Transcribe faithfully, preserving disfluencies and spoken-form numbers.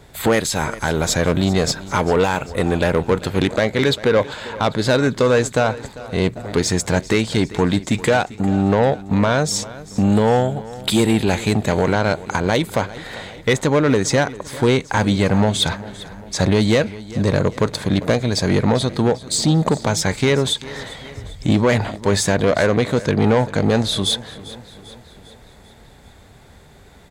fuerza a las aerolíneas a volar en el aeropuerto Felipe Ángeles, pero a pesar de toda esta eh, pues estrategia y política, no más, no quiere ir la gente a volar a, a la AIFA. Este vuelo, le decía, fue a Villahermosa. Salió ayer del aeropuerto Felipe Ángeles a Villahermosa, tuvo cinco pasajeros y bueno, pues Aeroméxico terminó cambiando sus